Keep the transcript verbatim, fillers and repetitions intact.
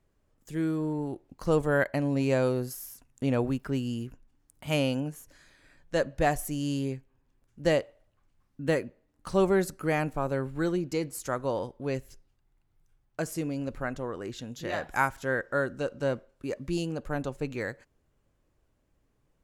through Clover and Leo's, you know, weekly hangs, that Bessie, that that Clover's grandfather really did struggle with assuming the parental relationship yes. after, or the, the yeah, being the parental figure.